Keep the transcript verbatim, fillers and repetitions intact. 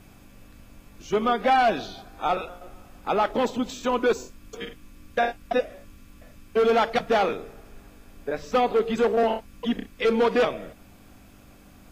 Je m'engage à, à la construction de, de la capitale, des centres qui seront équipés et modernes,